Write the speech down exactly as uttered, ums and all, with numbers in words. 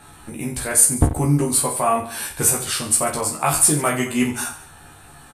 Interessenbekundungsverfahren. Das hat es schon zweitausendachtzehn mal gegeben.